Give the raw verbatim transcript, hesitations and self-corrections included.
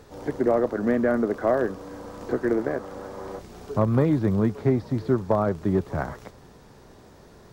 Picked the dog up and ran down to the car and took her to the vet. Amazingly, Casey survived the attack.